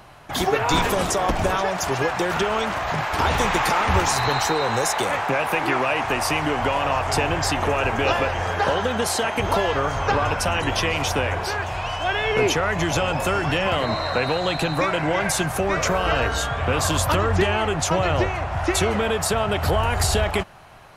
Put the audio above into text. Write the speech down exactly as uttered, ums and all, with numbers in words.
Keep a defense off balance with what they're doing. I think the converse has been true in this game. Yeah, I think you're right. They seem to have gone off tendency quite a bit, but only the second quarter, a lot of time to change things. The Chargers on third down. They've only converted once in four tries. This is third down and twelve. Two minutes on the clock, second.